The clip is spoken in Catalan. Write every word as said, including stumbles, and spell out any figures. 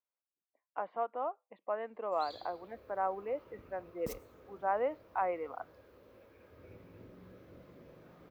A sota es poden trobar algunes paraules estrangeres usades a Erevan.